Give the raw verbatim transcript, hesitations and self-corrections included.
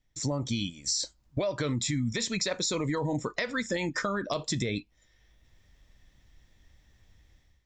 Flunkies. Welcome to this week's episode of your home for everything current, up to date,